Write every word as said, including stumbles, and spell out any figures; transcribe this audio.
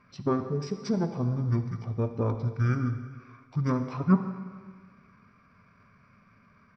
지 말고 속초나 강릉 여기 가봤다. 되게 그냥 가볍